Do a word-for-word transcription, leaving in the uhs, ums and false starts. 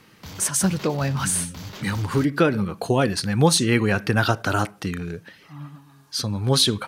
刺さると思います、うん、いやもう振り返るのが怖いですね。もし英語やってなかったらっていう、そのもしを考